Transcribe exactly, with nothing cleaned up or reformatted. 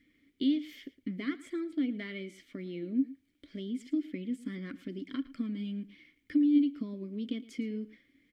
If that sounds like that is for you, please feel free to sign up for the upcoming community call where we get to